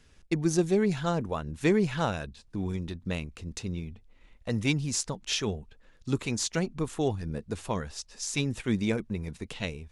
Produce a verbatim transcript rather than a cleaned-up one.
"It was a very hard one, very hard," the wounded man continued, and then he stopped short, looking straight before him at the forest, seen through the opening of the cave.